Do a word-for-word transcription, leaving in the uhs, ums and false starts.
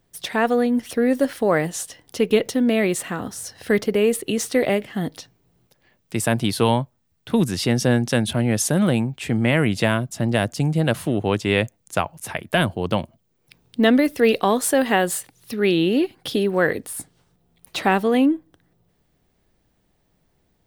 traveling through the forest to get to Mary's house for today's Easter egg hunt. 第三题说，兔子先生正穿越森林去 Mary 家参加今天的复活节找彩蛋活动。Number three also has three key words. Traveling,